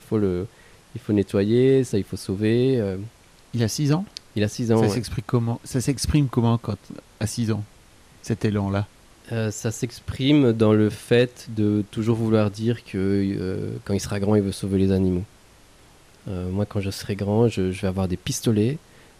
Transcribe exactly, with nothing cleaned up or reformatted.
Il faut, le, il faut nettoyer, ça il faut sauver. Euh... Il a six ans ? Il a six ans. Ça ouais. s'exprime comment, ça s'exprime comment quand, à six ans, cet élan-là ? euh, Ça s'exprime dans le fait de toujours vouloir dire que euh, quand il sera grand, il veut sauver les animaux. Euh, moi, quand je serai grand, je, je vais avoir des pistolets,